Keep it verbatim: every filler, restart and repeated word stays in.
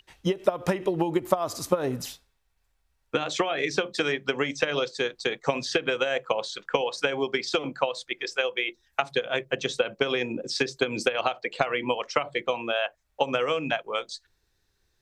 yet the people will get faster speeds. That's right. It's up to the, the retailers to, to consider their costs. Of course, there will be some costs because they'll be have to adjust their billing systems. They'll have to carry more traffic on their on their own networks.